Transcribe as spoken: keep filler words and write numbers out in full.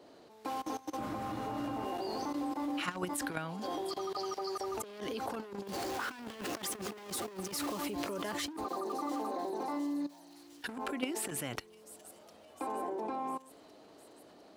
How it's grown? The economy, one hundred percent nice with this coffee production. Who produces it?